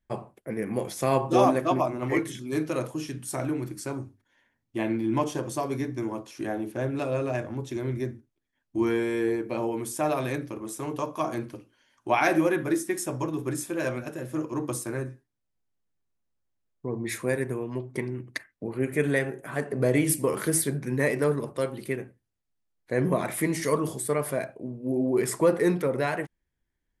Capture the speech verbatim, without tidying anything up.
صعب يعني م- صعب بقول صعب لك طبعا، انا ما قلتش ان الانتر هتخش تدوس عليهم وتكسبهم. يعني الماتش هيبقى صعب جدا وهتش يعني فاهم، لا لا لا هيبقى ماتش جميل جدا. وبقى هو مش سهل على انتر، بس انا متوقع انتر. وعادي وارد باريس تكسب برضه، في باريس فرقه من اتقل فرق اوروبا السنه دي. هو مش وارد، هو ممكن. وغير كده لعب- حد- باريس بقى خسرت نهائي دوري الابطال قبل كده، فاهم؟ هو عارفين الشعور الخساره ف و- وسكواد انتر ده عارف